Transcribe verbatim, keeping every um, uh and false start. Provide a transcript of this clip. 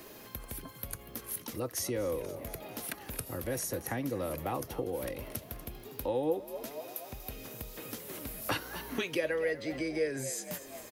Luxio. Harvesta, Tangela, Baltoy. Oh. We get a Regigigas.